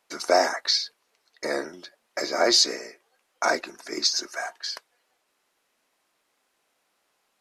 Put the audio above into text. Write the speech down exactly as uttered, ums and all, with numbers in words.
the facts. And, as I say, I can face the facts.